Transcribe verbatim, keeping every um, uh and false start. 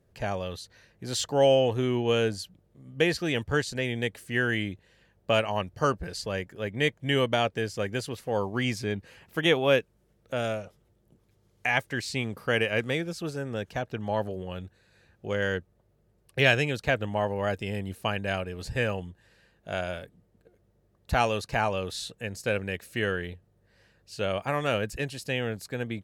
Kalos. He's a Skrull who was basically impersonating Nick Fury, but on purpose. Like like Nick knew about this. Like this was for a reason. I forget what. Uh, after seeing credit, maybe this was in the Captain Marvel one, where, yeah, I think it was Captain Marvel. Where at the end you find out it was him, uh, Talos Kalos instead of Nick Fury. So I don't know. It's interesting. It's going to be